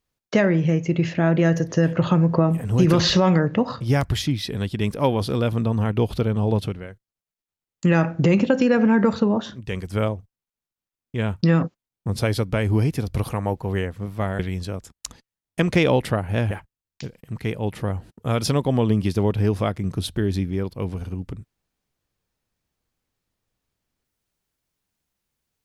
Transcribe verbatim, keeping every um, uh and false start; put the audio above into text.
Terry heette die vrouw die uit het uh, programma kwam. Ja, die was dat? zwanger, toch? Ja, precies. En dat je denkt, oh, was Eleven dan haar dochter en al dat soort werk? Ja, denk je dat Eleven haar dochter was? Ik denk het wel. Ja. ja. Want zij zat bij, hoe heette dat programma ook alweer, waar ze in zat? M K Ultra, hè? Ja. M K Ultra. Uh, er zijn ook allemaal linkjes. Er wordt heel vaak in conspiracy-wereld over geroepen.